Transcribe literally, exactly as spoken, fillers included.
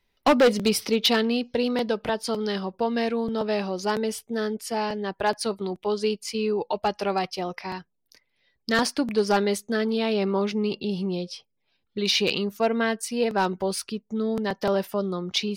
Obec Bystričany prijme do pracovného pomeru nového zamestnanca na pracovnú pozíciu opatrovateľka. Nástup do zamestnania je možný ihneď. Bližšie informácie vám poskytnú na telefónnom čísle